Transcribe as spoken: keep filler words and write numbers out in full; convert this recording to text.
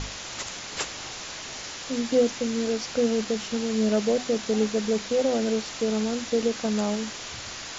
сбер ты мне расскажи почему не работает или заблокирован русский роман телеканал